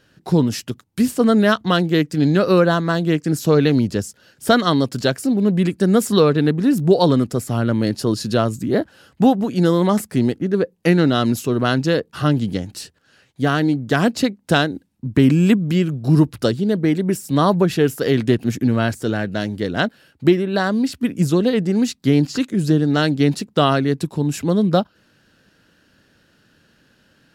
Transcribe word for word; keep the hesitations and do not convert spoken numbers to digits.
konuştuk. Biz sana ne yapman gerektiğini, ne öğrenmen gerektiğini söylemeyeceğiz. Sen anlatacaksın. Bunu birlikte nasıl öğrenebiliriz? Bu alanı tasarlamaya çalışacağız diye. Bu, bu inanılmaz kıymetliydi ve en önemli soru bence hangi genç? Yani gerçekten belli bir grupta, yine belli bir sınav başarısı elde etmiş üniversitelerden gelen, belirlenmiş bir izole edilmiş gençlik üzerinden gençlik dahiliyeti konuşmanın da